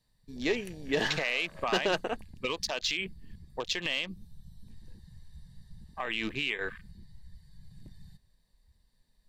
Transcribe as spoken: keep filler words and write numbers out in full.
Yeah. Okay, fine. Little touchy. What's your name? Are you here?